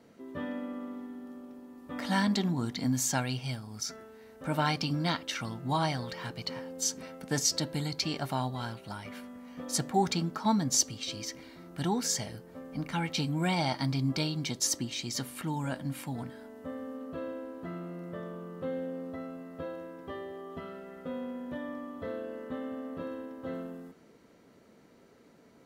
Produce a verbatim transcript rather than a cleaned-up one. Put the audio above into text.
Clarendon Wood in the Surrey Hills, providing natural wild habitats for the stability of our wildlife, supporting common species, but also encouraging rare and endangered species of flora and fauna.